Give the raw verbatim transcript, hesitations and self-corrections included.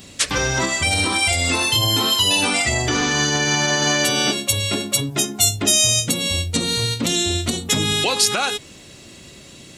What's that?